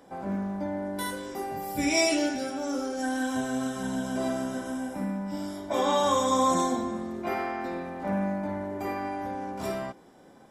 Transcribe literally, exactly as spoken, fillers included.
Feeling alive. Oh.